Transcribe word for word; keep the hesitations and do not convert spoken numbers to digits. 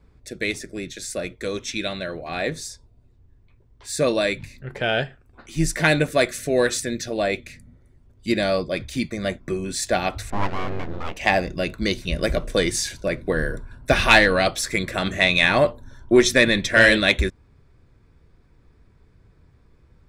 to basically just like go cheat on their wives. So like, okay, he's kind of like forced into like, you know, like keeping like booze stocked for them and like having like making it like a place like where the higher ups can come hang out, which then in turn like is